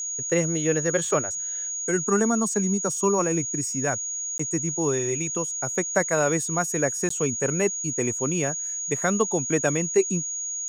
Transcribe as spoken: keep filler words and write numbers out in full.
tres millones de personas. Pero el problema no se limita solo a la electricidad. Este tipo de delitos afecta cada vez más el acceso a Internet y telefonía, dejando completamente